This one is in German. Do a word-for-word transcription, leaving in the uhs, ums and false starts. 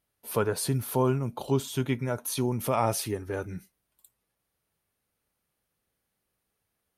Opfer der sinnvollen und großzügigen Aktionen für Asien werden.